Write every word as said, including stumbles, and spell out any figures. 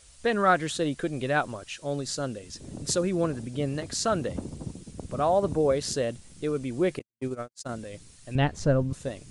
Ben Rogers said he couldn't get out much, only Sundays, and so he wanted to begin next Sunday. But all the boys said it would be wicked to do it on Sunday, and that settled the thing.